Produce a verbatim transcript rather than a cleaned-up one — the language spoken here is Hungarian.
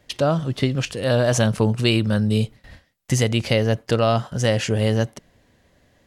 úgyhogy most ezen fogunk végigmenni tizedik helyezettől az első helyezett.